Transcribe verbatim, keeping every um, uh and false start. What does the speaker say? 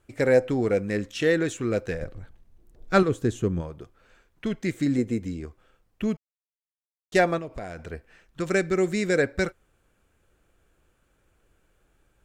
creatura nel cielo e sulla terra. Allo stesso modo, tutti i figli di Dio, tutti chiamano Padre, dovrebbero vivere per